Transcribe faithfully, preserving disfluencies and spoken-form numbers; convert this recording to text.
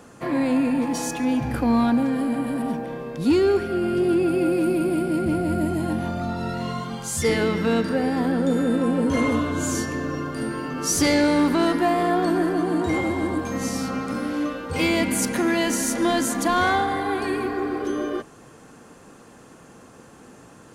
Every street corner you hear silver bells, silver bells. It's Christmas time.